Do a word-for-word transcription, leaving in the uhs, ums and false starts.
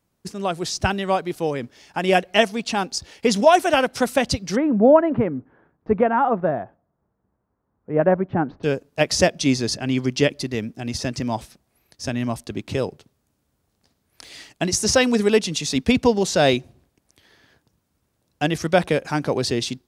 in life was standing right before him, and he had every chance. His wife had had a prophetic dream warning him to get out of there. But he had every chance to accept Jesus, and he rejected him, and he sent him off, sending him off to be killed. And it's the same with religions, you see. People will say, and if Rebecca Hancock was here, she'd